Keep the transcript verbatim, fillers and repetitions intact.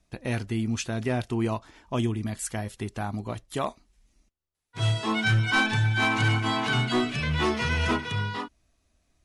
erdélyi mustár gyártója a Jolimex Kft. Támogatja.